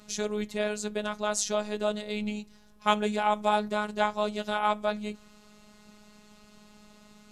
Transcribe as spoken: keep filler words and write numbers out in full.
شروع ترز به نقل از شاهدان عینی، حمله اول در دقایق اول یک